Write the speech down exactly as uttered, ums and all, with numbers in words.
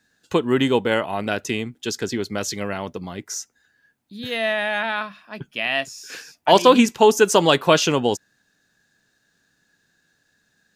put Rudy Gobert on that team just because he was messing around with the mics. Yeah, I guess. I also, mean, he's posted some like questionable